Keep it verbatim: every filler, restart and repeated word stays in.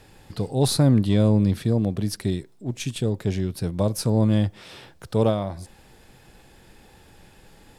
To osemdielny film o britskej učiteľke žijúcej v Barcelone, ktorá